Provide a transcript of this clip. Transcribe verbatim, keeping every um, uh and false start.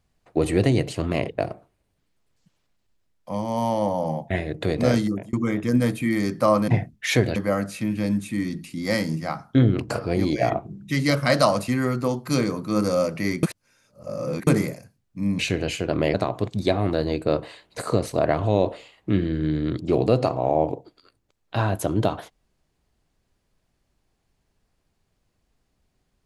我觉得也挺美的。哦，哎，对的，那有机会真的去到那哎，是的，那边儿亲身去体验一下，嗯，可因为以呀，这些海岛其实都各有各的这个呃特点。嗯。是的，是的，每个岛不一样的那个特色，然后，嗯，有的岛啊，怎么岛？